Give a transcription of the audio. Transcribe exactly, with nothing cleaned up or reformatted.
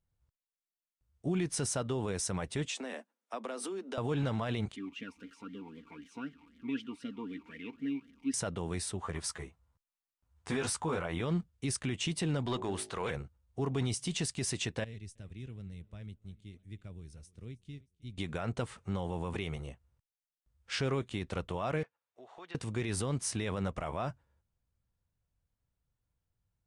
Улица Садовая Самотечная образует довольно маленький участок Садового кольца между Садовой Каретной и Садовой Сухаревской. Тверской район исключительно благоустроен, урбанистически сочетая реставрированные памятники вековой застройки и гигантов нового времени. Широкие тротуары уходят в горизонт слева направо,